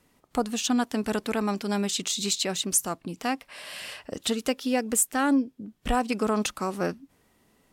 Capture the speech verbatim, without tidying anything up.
Podwyższona temperatura, mam tu na myśli trzydzieści osiem stopni, tak? Czyli taki jakby stan prawie gorączkowy.